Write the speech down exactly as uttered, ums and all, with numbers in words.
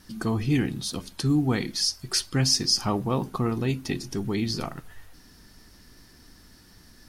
The coherence of two waves expresses how well correlated the waves are.